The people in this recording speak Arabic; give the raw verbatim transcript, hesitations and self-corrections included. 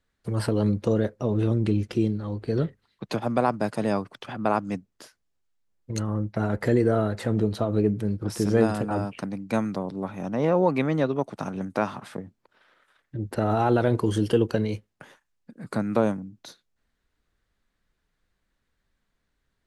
مثلا طارق او جونجل كين او كده. كنت بحب العب باكالي اوي، كنت بحب العب ميد. اه انت كالي ده تشامبيون صعب جدا، انت كنت بس ازاي لا بتلعب؟ لا، كانت جامدة والله، يعني هي هو جيمين يا دوبك واتعلمتها حرفيا. انت اعلى رانك وصلت له كان ايه؟ كان دايموند.